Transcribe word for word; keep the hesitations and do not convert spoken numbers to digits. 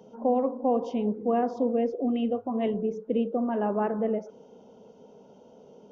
Core Cochin fue a su vez unido con el Distrito Malabar del Estado.